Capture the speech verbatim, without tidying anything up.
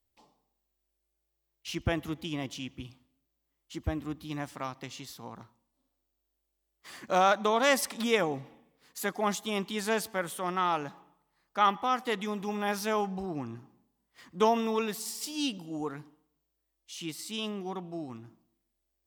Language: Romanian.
Și pentru tine, Cipi, și pentru tine, frate și soră. Doresc eu să conștientizez personal că am parte de un Dumnezeu bun, Domnul sigur și singur bun,